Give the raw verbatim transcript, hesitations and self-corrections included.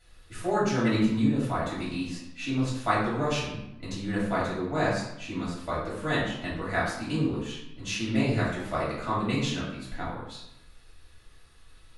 Before Germany can unify to the east, she must fight the Russian, and to unify to the west, she must fight the French and perhaps the English, and she may have to fight a combination of these powers.